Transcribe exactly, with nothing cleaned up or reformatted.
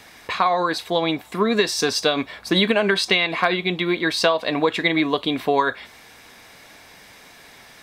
power is flowing through this system so you can understand how you can do it yourself and what you're going to be looking for.